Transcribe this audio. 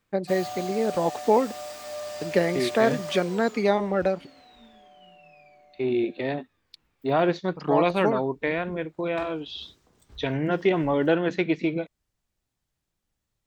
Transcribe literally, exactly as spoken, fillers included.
अच्छा, इसके लिए रॉकफोर्ड, ठीक है। गैंगस्टर, जन्नत या मर्डर। ठीक है यार, इसमें थोड़ा सा रॉकफोर्ड। डाउट है यार मेरे को यार। जन्नत या मर्डर में से किसी का।